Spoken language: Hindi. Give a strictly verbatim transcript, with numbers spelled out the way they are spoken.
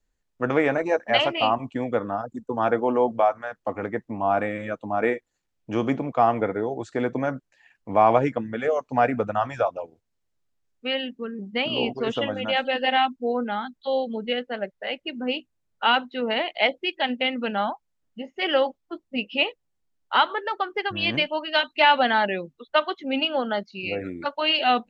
बट वही है ना कि यार नहीं ऐसा नहीं। काम क्यों करना कि तुम्हारे को लोग बाद में पकड़ के मारे, या तुम्हारे जो भी तुम काम कर रहे हो उसके लिए तुम्हें वाहवाही कम मिले और तुम्हारी बदनामी ज्यादा हो। बिल्कुल नहीं, लोगों को ये सोशल समझना मीडिया पे चाहिए। अगर आप हो ना, तो मुझे ऐसा लगता है कि भाई आप जो है ऐसी कंटेंट बनाओ जिससे लोग कुछ सीखें। आप मतलब कम से कम ये हम्म। देखो कि आप क्या बना रहे हो, उसका कुछ मीनिंग होना चाहिए, वही। उसका कोई